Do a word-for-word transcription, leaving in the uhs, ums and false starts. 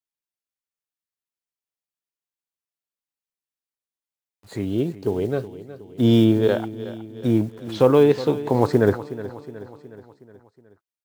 Sí, qué buena. Y, eh, y solo eso, como si en el